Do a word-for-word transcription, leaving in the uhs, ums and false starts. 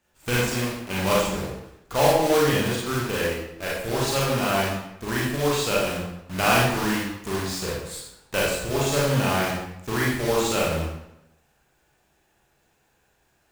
fencing, and much more. Call Corey and his crew today at four seven nine, three four seven, nine three three six. That's four seven nine, three four seven,